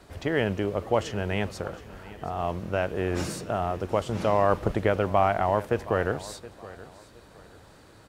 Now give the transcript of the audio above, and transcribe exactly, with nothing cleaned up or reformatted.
Criteria and do a question and answer. Um, that is, uh, the questions are put together by our fifth graders.